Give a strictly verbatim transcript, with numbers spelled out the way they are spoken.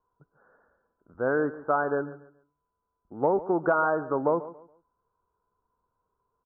Very excited. Local guys, the local